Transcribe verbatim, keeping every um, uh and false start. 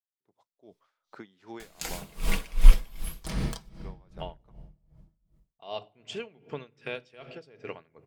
받고 그 이후에 아마 들어가지 어. 않을까? 아, 그럼 최종 목표는 대, 제약 회사에 들어가는 거네.